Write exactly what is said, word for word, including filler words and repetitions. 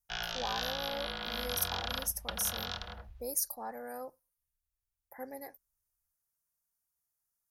Quattro neos Artemis torsion, base Quattro, permanent